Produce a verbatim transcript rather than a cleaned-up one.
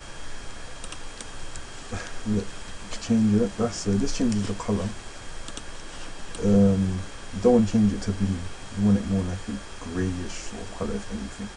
Let's change it. That's uh, this changes the color. Um, you don't want to change it to blue. You want it more like a grayish sort of color, if anything.